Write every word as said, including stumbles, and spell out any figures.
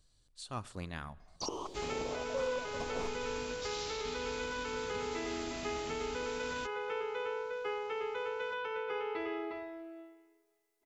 Softly now.